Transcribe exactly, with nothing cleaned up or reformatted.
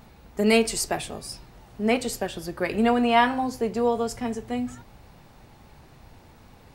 The nature specials. Nature specials are great. You know, when the animals, they do all those kinds of things.